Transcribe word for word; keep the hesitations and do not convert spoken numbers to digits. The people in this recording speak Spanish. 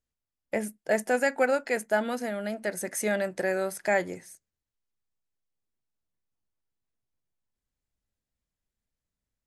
Es- ¿estás de acuerdo que estamos en una intersección entre dos calles?